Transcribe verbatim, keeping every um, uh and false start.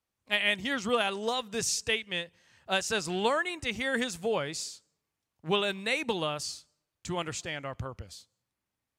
And here's really, I love this statement. Uh, it says, learning to hear his voice will enable us to understand our purpose.